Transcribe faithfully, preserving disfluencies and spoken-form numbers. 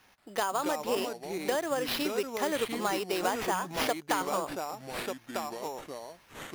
गावामध्ये दरवर्षी विठ्ठल रुक्माई देवाचा सप्ताह